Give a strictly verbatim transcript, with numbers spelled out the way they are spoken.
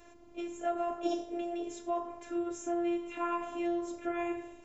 It's about eight minutes walk to Seletar Hills Drive.